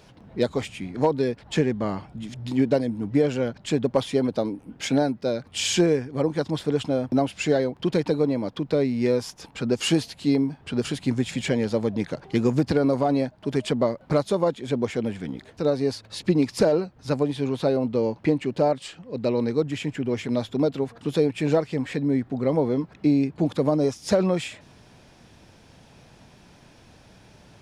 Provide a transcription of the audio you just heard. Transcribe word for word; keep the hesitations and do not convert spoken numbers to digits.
jakości wody, czy ryba w danym dniu bierze, czy dopasujemy tam przynętę, czy warunki atmosferyczne nam sprzyjają. Tutaj tego nie ma. Tutaj jest przede wszystkim, przede wszystkim wyćwiczenie zawodnika. Jego wytrenowanie. Tutaj trzeba pracować, żeby osiągnąć wynik. Teraz jest spinning cel. Zawodnicy rzucają do pięciu tarcz oddalonych od dziesięciu do osiemnastu metrów. Rzucają ciężarkiem siedmiu i pół gramowym i punktowana jest celność